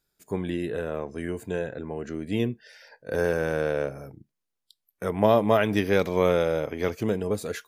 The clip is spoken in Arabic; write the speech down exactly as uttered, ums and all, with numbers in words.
لكم لضيوفنا الموجودين. ما ما عندي غير غير كلمة انه بس اشكر